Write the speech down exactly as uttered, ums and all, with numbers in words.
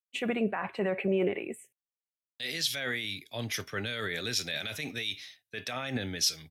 contributing back to their communities. It is very entrepreneurial, isn't it? And I think the the dynamism